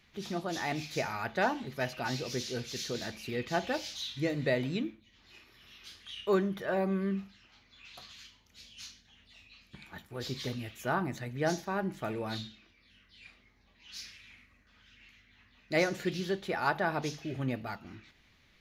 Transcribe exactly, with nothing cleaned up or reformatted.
ich noch in einem Theater. Ich weiß gar nicht, ob ich euch das schon erzählt hatte. Hier in Berlin. Und, ähm, was wollte ich denn jetzt sagen? Jetzt habe ich wieder einen Faden verloren. Naja, und für diese Theater habe ich Kuchen gebacken.